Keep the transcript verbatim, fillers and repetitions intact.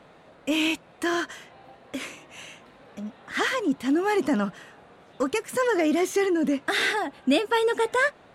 えー、っと母に頼まれたの。お客様がいらっしゃるので。ああ、年配の方？